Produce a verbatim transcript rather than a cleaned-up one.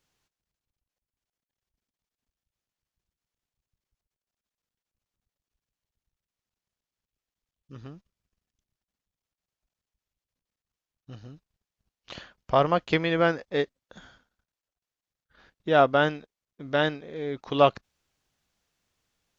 Hı hı. Hı hı. Parmak kemiğini ben e, ya ben ben e, kulak